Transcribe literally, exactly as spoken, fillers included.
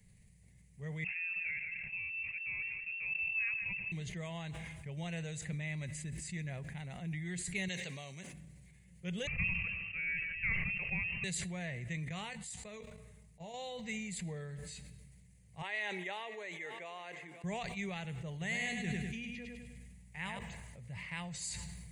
where we was drawn to one of those commandments that's, you know, kind of under your skin at the moment. But listen this way. Then God spoke all these words. I am Yahweh your God who brought you out of the land of Egypt, out of the house